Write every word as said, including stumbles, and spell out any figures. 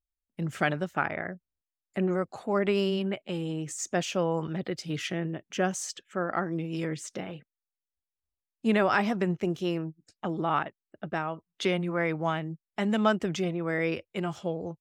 in front of the fire and recording a special meditation just for our New Year's Day. You know, I have been thinking a lot about January first and the month of January in a whole,